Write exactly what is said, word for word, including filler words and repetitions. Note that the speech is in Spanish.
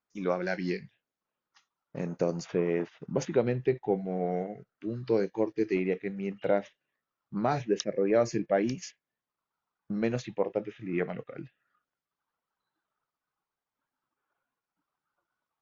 y lo habla bien. Entonces, básicamente como punto de corte te diría que mientras más desarrollado es el país, menos importante es el idioma local.